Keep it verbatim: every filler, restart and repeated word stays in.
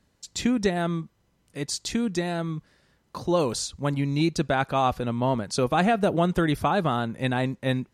too damn it's too damn close when you need to back off in a moment. So if I have that one thirty-five on and I and